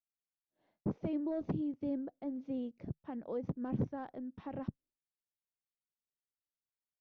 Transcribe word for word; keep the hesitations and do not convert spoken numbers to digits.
Theimlodd hi ddim yn ddig pan oedd Martha yn parablu.